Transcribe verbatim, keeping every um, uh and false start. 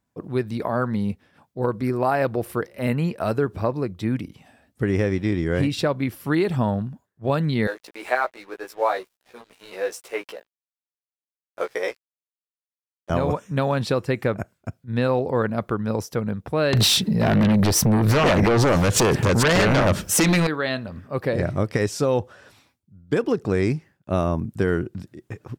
with the Army or be liable for any other public duty. Pretty heavy duty, right? He shall be free at home one year to be happy with his wife, whom he has taken. Okay. No, no one shall take a mill or an upper millstone in pledge. Yeah, I mean, it just moves on. Yeah, it goes on. That's it. That's random. Seemingly random. Okay. Yeah. Okay. So biblically, um, there,